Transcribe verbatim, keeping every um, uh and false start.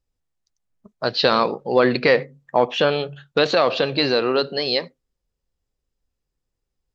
अच्छा, वर्ल्ड के ऑप्शन, वैसे ऑप्शन की जरूरत नहीं है।